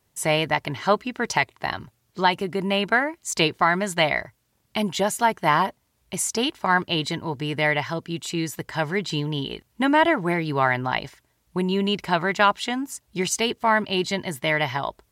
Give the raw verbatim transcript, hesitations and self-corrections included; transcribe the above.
say that can help you protect them. Like a good neighbor, State Farm is there. And just like that, a State Farm agent will be there to help you choose the coverage you need, no matter where you are in life. When you need coverage options, your State Farm agent is there to help.